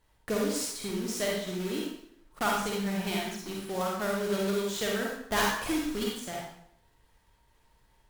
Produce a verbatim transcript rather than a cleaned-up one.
Ghost too, said Julie, crossing her hands before her with a little shiver. That completes it.